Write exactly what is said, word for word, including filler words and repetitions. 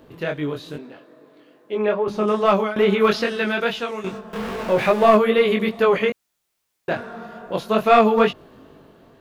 الكتاب والسنة. إنه صلى الله عليه وسلم بشر أوحى الله إليه بالتوحيد واصطفاه